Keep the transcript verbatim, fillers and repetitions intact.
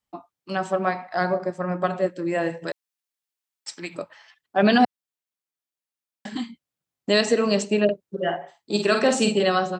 una forma, algo que forme parte de tu vida después. Me explico. Al menos debe ser un estilo de vida. Y creo que sí tiene bastante